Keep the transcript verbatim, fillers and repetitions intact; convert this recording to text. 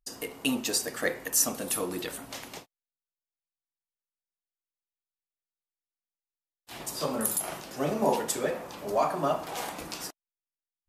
It ain't just the crate, it's something totally different. So I'm going to bring him over to it, I'll walk him up.